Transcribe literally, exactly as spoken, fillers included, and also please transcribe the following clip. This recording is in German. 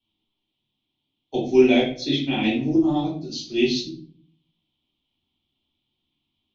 Obwohl Leipzig mehr Einwohner hat als Dresden?